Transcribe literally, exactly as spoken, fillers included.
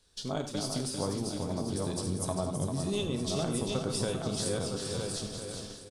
начинает вести свою национальное объединение, начинается вот эта вся этническая